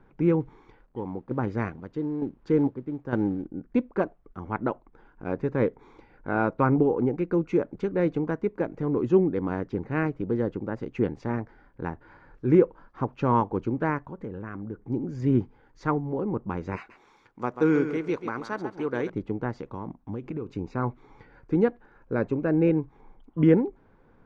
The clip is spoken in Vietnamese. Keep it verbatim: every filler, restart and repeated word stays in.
tiêu của một cái bài giảng và trên trên một cái tinh thần tiếp cận ở hoạt động. À, thưa thầy, à, toàn bộ những cái câu chuyện trước đây chúng ta tiếp cận theo nội dung để mà triển khai, thì bây giờ chúng ta sẽ chuyển sang là liệu học trò của chúng ta có thể làm được những gì sau mỗi một bài giảng. Và từ cái việc bám sát mục tiêu đấy thì chúng ta sẽ có mấy cái điều chỉnh sau. Thứ nhất là chúng ta nên biến